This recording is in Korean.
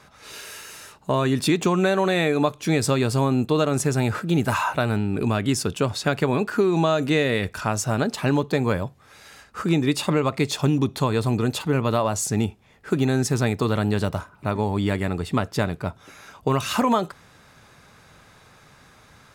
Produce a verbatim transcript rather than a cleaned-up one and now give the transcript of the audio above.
어, 일찍이 존 레논의 음악 중에서 여성은 또 다른 세상의 흑인이다라는 음악이 있었죠. 생각해보면 그 음악의 가사는 잘못된 거예요. 흑인들이 차별받기 전부터 여성들은 차별받아 왔으니 흑인은 세상의 또 다른 여자다라고 이야기하는 것이 맞지 않을까. 오늘 하루만큼